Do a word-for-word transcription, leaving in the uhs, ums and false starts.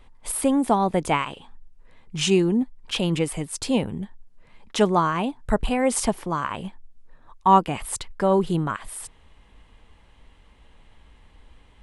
sings all the day. June changes his tune. July prepares to fly. August, go he must.